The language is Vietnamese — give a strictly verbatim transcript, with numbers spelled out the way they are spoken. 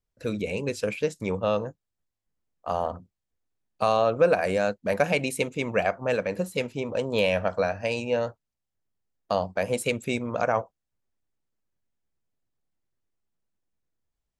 thư giãn để stress nhiều hơn á. Ờ. Ờ, với lại ờ, bạn có hay đi xem phim rạp không? Hay là bạn thích xem phim ở nhà, hoặc là hay ờ, ờ, bạn hay xem phim ở đâu?